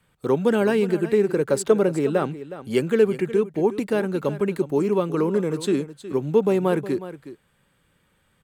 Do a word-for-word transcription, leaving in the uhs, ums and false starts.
ரொம்ப நாளா எங்ககிட்ட இருக்கிற கஸ்டமருங்க எல்லாம் எங்கள விட்டுட்டு போட்டிக்காரங்க கம்பெனிக்கு போயிருவாங்களோன்னு நனைச்சு ரொம்ப பயமா இருக்கு.